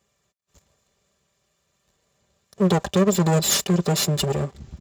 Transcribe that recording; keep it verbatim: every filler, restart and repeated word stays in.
доктор за двадцать четвёртое сентября